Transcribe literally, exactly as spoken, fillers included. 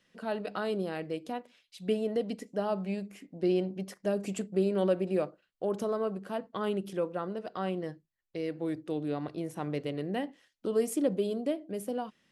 Kalbi aynı yerdeyken işte beyinde bir tık daha büyük beyin, bir tık daha küçük beyin olabiliyor. Ortalama bir kalp aynı kilogramda ve aynı e, boyutta oluyor ama insan bedeninde. Dolayısıyla beyinde mesela